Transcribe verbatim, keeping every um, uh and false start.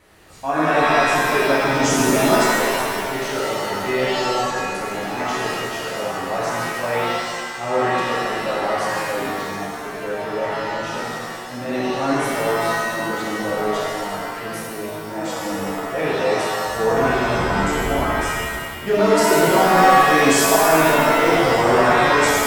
Automatic access plate recognition is done. A picture of the vehicle, an actual picture of the license plate, how it interprets that license plate using the vehicle recognition, and then it runs those numbers and letters into the national database for any of the warrants. You'll notice that we don't have the slide on the paperboard like most